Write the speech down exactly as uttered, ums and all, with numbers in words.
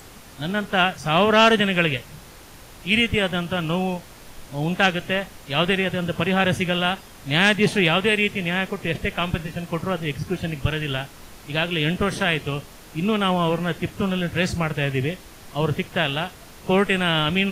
ನನ್ನಂಥ ಸಾವಿರಾರು ಜನಗಳಿಗೆ ಈ ರೀತಿಯಾದಂಥ ನೋವು ಉಂಟಾಗುತ್ತೆ. ಯಾವುದೇ ರೀತಿಯಾದಂಥ ಪರಿಹಾರ ಸಿಗಲ್ಲ. ನ್ಯಾಯಾಧೀಶರು ಯಾವುದೇ ರೀತಿ ನ್ಯಾಯ ಕೊಟ್ಟು ಎಷ್ಟೇ ಕಾಂಪನ್ಸೇಷನ್ ಕೊಟ್ಟರು ಅದು ಎಕ್ಸಿಕ್ಯೂಷನ್ಗೆ ಬರೋದಿಲ್ಲ. ಈಗಾಗಲೇ ಎಂಟು ವರ್ಷ ಆಯಿತು, ಇನ್ನೂ ನಾವು ಅವ್ರನ್ನ ತಿಪ್ಟೂನಲ್ಲಿ ಟ್ರೇಸ್ ಮಾಡ್ತಾ ಇದ್ದೀವಿ, ಅವ್ರು ಸಿಗ್ತಾ ಇಲ್ಲ. ಕೋರ್ಟಿನ ಅಮೀನ್